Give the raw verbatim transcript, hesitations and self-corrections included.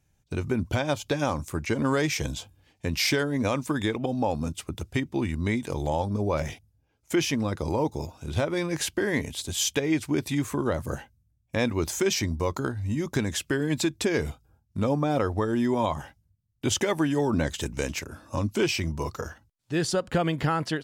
that have been passed down for generations and sharing unforgettable moments with the people you meet along the way. Fishing like a local is having an experience that stays with you forever. And with Fishing Booker, you can experience it too, no matter where you are. Discover your next adventure on Fishing Booker. This upcoming concert